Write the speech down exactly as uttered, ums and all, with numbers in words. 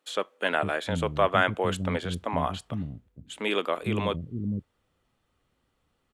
venäläisen sotaväen poistamisesta maasta. Smilga ilmoitti